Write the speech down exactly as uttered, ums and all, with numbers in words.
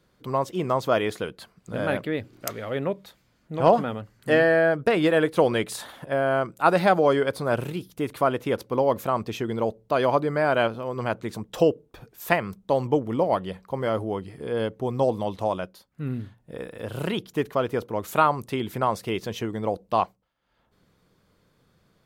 utomlands innan Sverige är slut. Det märker vi. Ja, vi har ju nått. Ja, med mig. Mm. Eh, Beijer Electronics. Eh, ja, det här var ju ett sånt här riktigt kvalitetsbolag fram till tjugohundraåtta. Jag hade ju med det om de här liksom topp femton bolag, kommer jag ihåg, eh, på noll noll-talet. Mm. Eh, riktigt kvalitetsbolag fram till finanskrisen tjugohundraåtta.